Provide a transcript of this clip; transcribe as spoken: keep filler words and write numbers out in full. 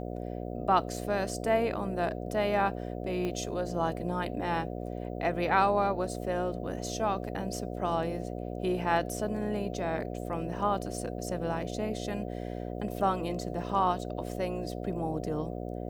Buck's first day on the Daya beach was like a nightmare. Every hour was filled with shock and surprise. He had suddenly jerked from the heart of civilization and flung into the heart of things primordial.